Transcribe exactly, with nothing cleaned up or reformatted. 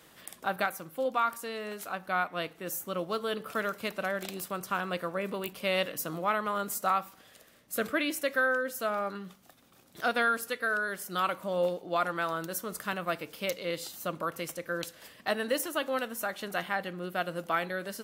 I've got some full boxes. I've got like this little woodland critter kit that I already used one time, like a rainbowy kit, some watermelon stuff, some pretty stickers, some other stickers, nautical watermelon. This one's kind of like a kit-ish, some birthday stickers. And then this is like one of the sections I had to move out of the binder. This is